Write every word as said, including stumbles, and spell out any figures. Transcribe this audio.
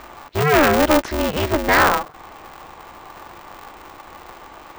You are little to me even now.